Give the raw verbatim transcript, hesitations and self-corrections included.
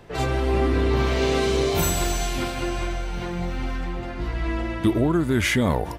To order this show